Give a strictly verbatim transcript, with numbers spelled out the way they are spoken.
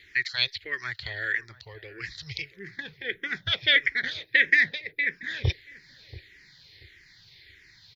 I transport my car in the portal with me.